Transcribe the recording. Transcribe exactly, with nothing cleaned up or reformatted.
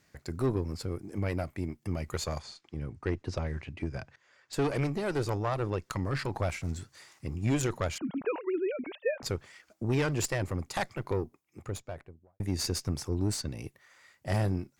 to Google, and so it might not be Microsoft's, you know, great desire to do that. So, I mean, there, there's a lot of like commercial questions and user questions. We don't really understand. So we understand from a technical perspective why these systems hallucinate. And